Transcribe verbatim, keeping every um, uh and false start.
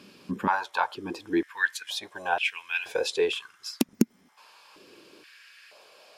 comprised documented reports of supernatural manifestations.